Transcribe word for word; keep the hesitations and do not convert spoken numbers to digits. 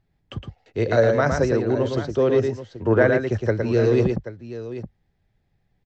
Eh, además, hay algunos sectores rurales que hasta el día de hoy